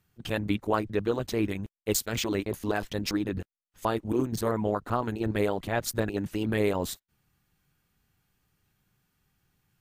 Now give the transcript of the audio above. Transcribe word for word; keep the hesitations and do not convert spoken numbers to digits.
can be quite debilitating, especially if left untreated. Fight wounds are more common in male cats than in females.